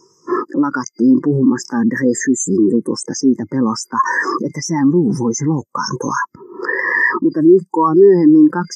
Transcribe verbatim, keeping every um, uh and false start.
lakattiin puhumasta Dreyfusin jutusta siitä pelosta, että Saint-Loup voisi loukkaantua. Mutta viikkoa myöhemmin kaksi